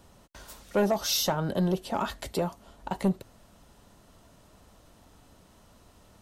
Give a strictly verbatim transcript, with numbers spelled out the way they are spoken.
Roedd Osian yn licio actio ac yn